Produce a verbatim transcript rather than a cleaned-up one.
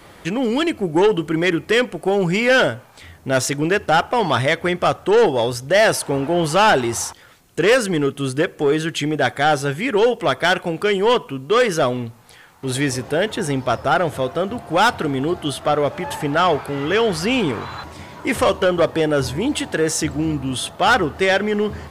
No único gol do primeiro tempo com o Rian. Na segunda etapa, o Marreco empatou aos dez com o Gonzalez. Três minutos depois, o time da casa virou o placar com Canhoto, dois a um. Os visitantes empataram faltando quatro minutos para o apito final com Leãozinho. E faltando apenas vinte e três segundos para o término,